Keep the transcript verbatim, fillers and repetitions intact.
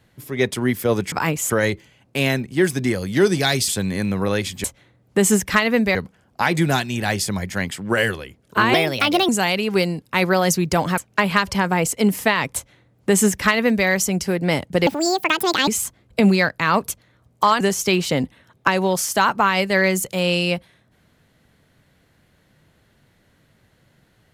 Forget to refill the tr- ice tray. And here's the deal. You're the ice in, in the relationship. This is kind of embarrassing. I do not need ice in my drinks. Rarely. I, Rarely. I, I get anxiety when I realize we don't have, I have to have ice. In fact, this is kind of embarrassing to admit, but if, if we forgot to make ice and we are out on the station, I will stop by. There is a